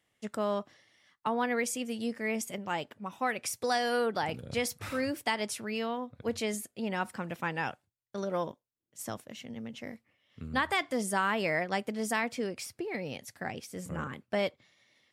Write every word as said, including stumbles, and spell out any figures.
I want to receive the Eucharist and like my heart explode, like yeah. just proof that it's real, which is, you know, I've come to find out a little selfish and immature. Mm-hmm. Not that desire, like the desire to experience Christ is right. not, but